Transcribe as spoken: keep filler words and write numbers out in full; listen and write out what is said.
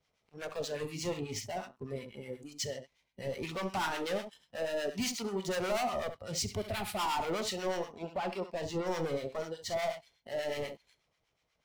una cosa revisionista, come eh, dice eh, il compagno, eh, distruggerlo eh, si potrà farlo se non in qualche occasione, quando c'è eh,